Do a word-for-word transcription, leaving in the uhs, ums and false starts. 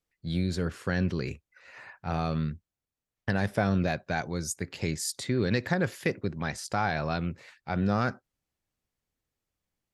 user-friendly. Um, and I found that that was the case too. And it kind of fit with my style. I'm, I'm not